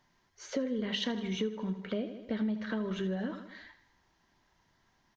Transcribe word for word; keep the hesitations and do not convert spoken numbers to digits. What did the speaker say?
Seul l'achat du jeu complet permettra au joueur